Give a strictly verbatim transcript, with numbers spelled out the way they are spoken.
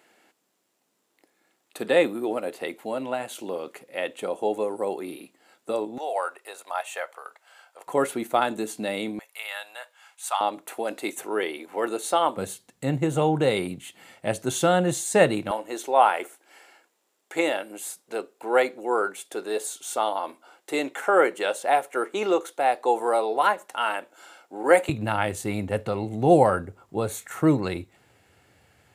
Today we want to take one last look at Jehovah Rohi. The Lord is my shepherd. Of course, we find this name in Psalm twenty-three, where the psalmist, in his old age, as the sun is setting on his life, pens the great words to this psalm to encourage us after he looks back over a lifetime recognizing that the Lord was truly